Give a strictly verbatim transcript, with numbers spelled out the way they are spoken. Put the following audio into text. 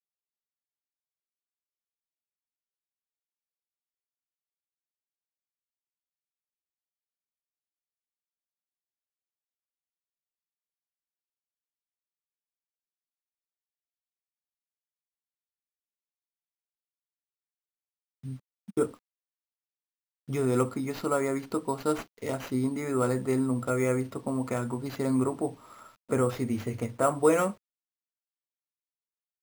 Yo, yo de lo que yo solo había visto cosas eh, así individuales de él, nunca había visto como que algo que hiciera en grupo. Pero si dices que es tan bueno,